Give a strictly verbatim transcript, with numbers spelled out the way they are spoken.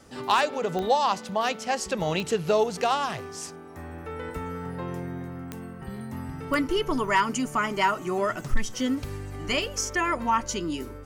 I would have lost my testimony to those guys. When people around you find out you're a Christian, they start watching you.